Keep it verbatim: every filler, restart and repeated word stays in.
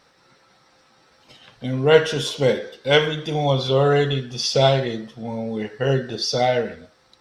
In retrospect, everything was already decided when we heard the siren.